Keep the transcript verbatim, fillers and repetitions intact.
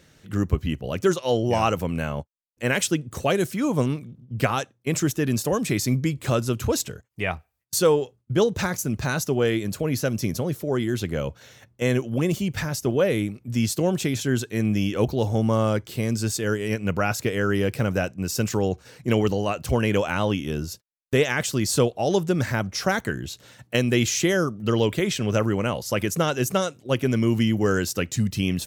group of people. Like there's a lot yeah. of them now. And actually quite a few of them got interested in storm chasing because of Twister. Yeah. So Bill Paxton passed away in twenty seventeen. It's only four years ago. And when he passed away, the storm chasers in the Oklahoma, Kansas area, Nebraska area, kind of that in the central, you know, where the Tornado Alley is, they actually, so all of them have trackers and they share their location with everyone else. Like it's not, it's not like in the movie where it's like two teams